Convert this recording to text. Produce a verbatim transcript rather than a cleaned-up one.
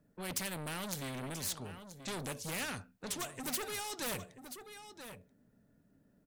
I attended Mounds View in middle school. Dude, that's, yeah, that's what, that's what we all did. That's what we all did.